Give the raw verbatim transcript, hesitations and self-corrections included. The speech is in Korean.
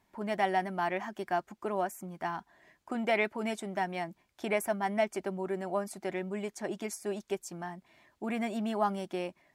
보내달라는 말을 하기가 부끄러웠습니다. 군대를 보내준다면 길에서 만날지도 모르는 원수들을 물리쳐 이길 수 있겠지만 우리는 이미 왕에게